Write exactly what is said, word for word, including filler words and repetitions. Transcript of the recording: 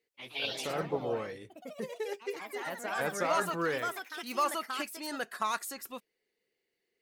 That's our boy. That's our, That's our Brick. You've also kicked me in the coccyx before.